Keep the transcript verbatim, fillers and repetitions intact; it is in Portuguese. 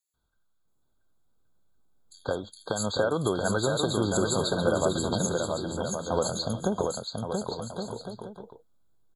Tá, tá anunciaram o dois, né? Mas eu não sei se os dois estão sendo gravados, não sendo gravados, agora você não pegou, agora você não pegou, você não pegou.